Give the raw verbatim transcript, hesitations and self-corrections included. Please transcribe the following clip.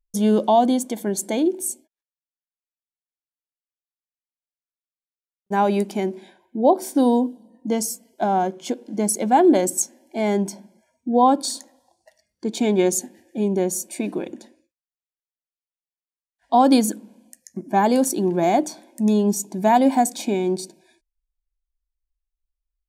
you all these different states. Now you can walk through this, uh, this event list and watch the changes in this tree grid. All these values in red means the value has changed.